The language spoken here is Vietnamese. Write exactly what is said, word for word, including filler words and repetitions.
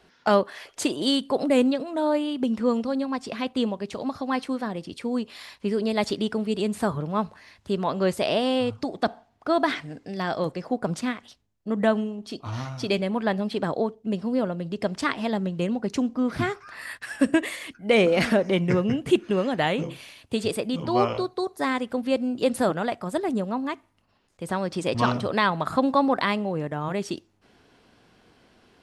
Ờ, chị cũng đến những nơi bình thường thôi, nhưng mà chị hay tìm một cái chỗ mà không ai chui vào để chị chui. Ví dụ như là chị đi công viên Yên Sở đúng không? Thì mọi người sẽ À, tụ tập cơ bản là ở cái khu cắm trại. Nó đông, chị chị à, đến đấy một lần xong chị bảo ô mình không hiểu là mình đi cắm trại hay là mình đến một cái chung cư khác để để nướng thịt nướng ở đấy. Thì chị sẽ đi tút vâng, tút tút ra thì công viên Yên Sở nó lại có rất là nhiều ngóc ngách. Thế xong rồi chị sẽ chọn vâng. chỗ nào mà không có một ai ngồi ở đó để chị